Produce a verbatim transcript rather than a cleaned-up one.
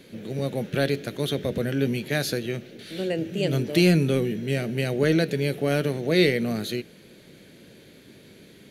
¿Cómo voy a comprar esta cosa para ponerlo en mi casa? Yo no la entiendo. No entiendo. Mi, mi abuela tenía cuadros buenos, así.